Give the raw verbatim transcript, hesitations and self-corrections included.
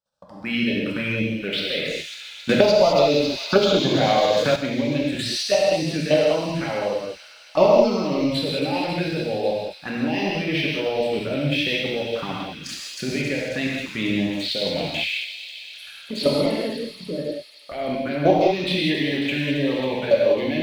lead and clean their space. The best part is, her superpower is helping women to step into their own power, own the room so they're not invisible, and land leadership roles with unshakable confidence. So Vika, thank you for being so much. So, um, and we'll get into your, your journey here a little bit, but we